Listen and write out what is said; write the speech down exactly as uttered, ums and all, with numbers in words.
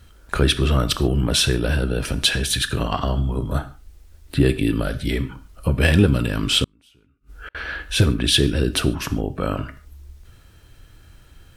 Crispus og hans kone Marcella havde været fantastiske og rare mod mig. De havde givet mig et hjem og behandlet mig nærmest som en søn, selvom de selv havde to små børn.